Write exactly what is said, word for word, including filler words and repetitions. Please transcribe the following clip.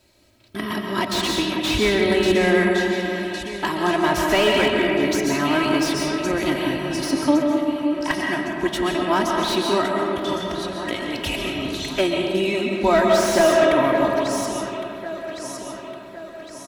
I watched her be a cheerleader. Uh, one of my favorite memories, Mallory, is when we were in a musical. I don't know which one it was, but she wore a in the cage. And you were so adorable.